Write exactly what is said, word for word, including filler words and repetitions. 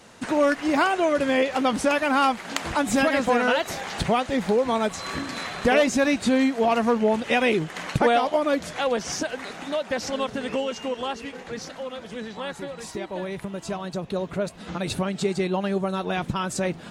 Gord, you hand over to me in the second half. And twenty-four minutes. twenty-four minutes. Derry City two, Waterford one. Eddie, pick well, that one out. It was uh, not dissimilar to the goal he scored last week. It was, oh, it was with his left foot. Step away from the challenge of Gilchrist, and he's found J J Lunny over on that left hand side.